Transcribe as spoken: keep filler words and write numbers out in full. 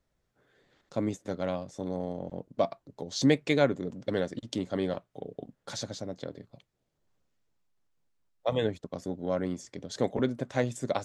髪質だから、その、ば、こう、湿っ気があるとダメなんですよ。一気に髪が、こう、カシャカシャになっちゃうというか。雨の日とかすごく悪いんですけど、しかもこれで体質が